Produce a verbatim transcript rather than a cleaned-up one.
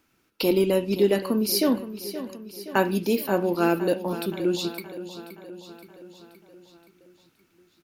Quel est l'avis de la commission ? Avis défavorable en toute logique.